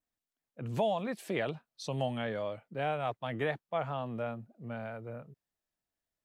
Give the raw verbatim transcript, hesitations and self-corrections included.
Ett vanligt fel som många gör, det är att man greppar handen med den